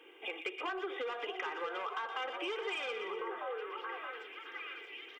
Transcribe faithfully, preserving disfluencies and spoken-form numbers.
¿Cuándo se va a aplicar? Bueno, a partir del